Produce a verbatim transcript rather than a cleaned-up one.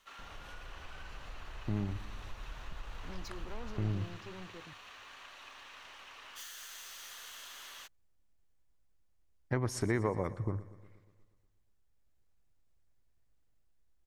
М. Антибраузер и М. антивампир. ايه بس ليه بقى بعد كده؟